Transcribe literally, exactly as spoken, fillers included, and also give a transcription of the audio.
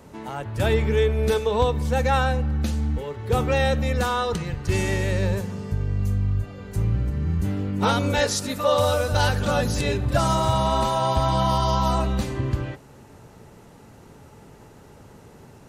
A daigrin am hob llygad o'r gogledd i lawr i'r dir. A mest i ffwrdd a croes i'r don.